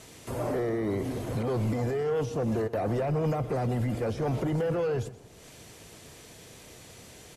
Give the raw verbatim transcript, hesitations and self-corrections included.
eh, los videos donde habían una planificación primero de